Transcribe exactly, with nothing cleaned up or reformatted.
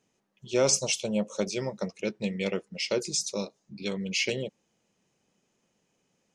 Ясно, что необходимы конкретные меры вмешательства для уменьшения количества смертей.